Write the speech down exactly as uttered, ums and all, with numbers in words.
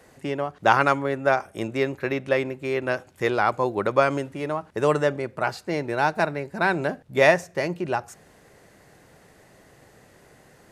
තියෙනවා. දහනව වෙනිදා Indian credit line එකේ එන තෙල් ආපහු ගොඩ බාමින් තියෙනවා. එතකොට දැන් මේ ප්‍රශ්නේ निराකරණය කරන්න ගෑස් ටැංකි ලක්ෂ